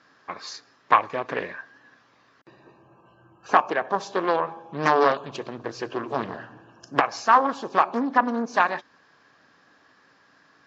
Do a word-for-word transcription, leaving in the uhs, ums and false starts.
partea a treia. Faptele Apostolilor nouă, începând versetul unu. Dar Saul sufla încă amenințarea